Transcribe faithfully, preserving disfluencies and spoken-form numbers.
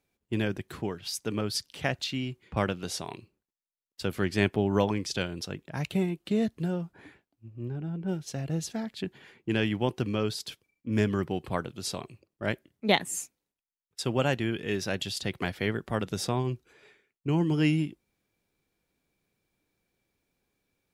you know, the chorus, the most catchy part of the song. So, for example, Rolling Stones, like, I can't get no, no, no, no satisfaction. You know, you want the most memorable part of the song, right? Yes. So what I do is I just take my favorite part of the song. Normally,